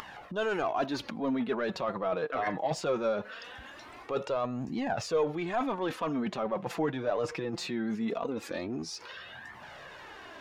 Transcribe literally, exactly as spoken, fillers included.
No, no, no. I just when we get ready to talk about it. Okay. Um, also the, but um, yeah. So we have a really fun movie to talk about. Before we do that, let's get into the other things.